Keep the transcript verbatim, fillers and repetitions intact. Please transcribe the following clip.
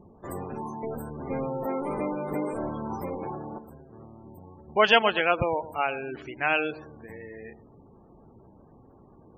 Pues ya hemos llegado al final de